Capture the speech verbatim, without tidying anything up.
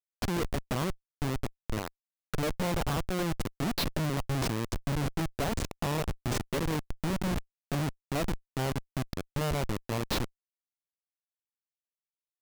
to adopt global operating each analyzers and do best all of these better using and leverage knowledge to generate information.